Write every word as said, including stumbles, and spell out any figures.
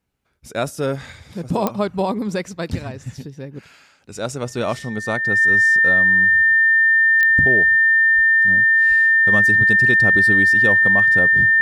Das erste. Bo- heute Morgen um sechs weit gereist, das finde ich sehr gut. Das erste, was du ja auch schon gesagt hast, ist ähm, Po. Ne? Wenn man sich mit den Teletubbies, so wie es ich auch gemacht habe,